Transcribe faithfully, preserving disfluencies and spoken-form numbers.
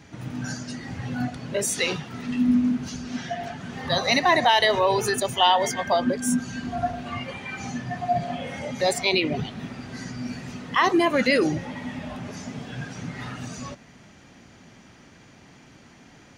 Let's see. Does anybody buy their roses or flowers from Publix? Does anyone? I never do.